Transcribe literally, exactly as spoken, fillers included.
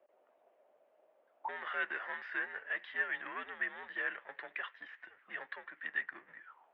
Conrad Hansen acquiert une renommée mondiale en tant qu'artiste et en tant que pédagogue.